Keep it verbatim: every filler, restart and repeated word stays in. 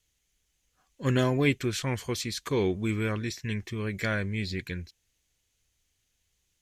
On our way to San Francisco, we were listening to reggae music and